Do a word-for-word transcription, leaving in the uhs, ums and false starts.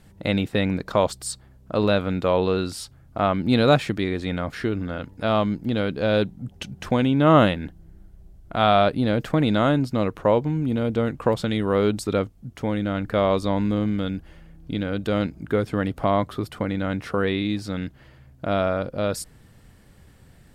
anything that costs eleven dollars. Um, you know, that should be easy enough, shouldn't it? Um, you know, uh, t- twenty-nine. Uh, you know, twenty-nine's not a problem. You know, don't cross any roads that have twenty-nine cars on them, and, you know, don't go through any parks with twenty-nine trees, and, uh, uh